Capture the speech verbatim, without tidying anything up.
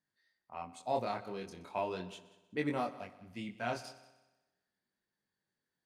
Um, just all the accolades in college, maybe not like the best